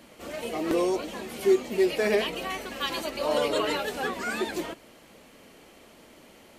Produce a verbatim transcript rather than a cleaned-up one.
हम लोग फिर मिलते हैं।